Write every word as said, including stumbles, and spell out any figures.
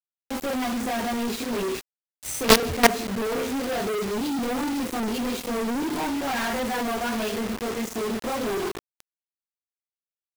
Internalizada neste mês. Cerca de dois vírgula dois milhões de famílias foram incorporadas à nova regra de proteção do programa.